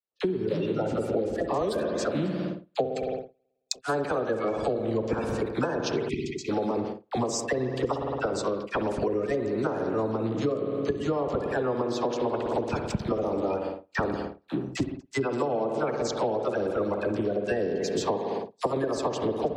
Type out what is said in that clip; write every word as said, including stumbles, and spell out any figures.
turen därför får föreställning. Mm. Och han kallar det för homeopathic magic. Liksom om, man, om man stänker vatten så kan man få det att regna. Eller om man gör, gör eller om man saker som har varit i kontakt med varandra kan, dina naglar kan skada dig för de har varit en del av dig. Liksom så, så han menar saker som är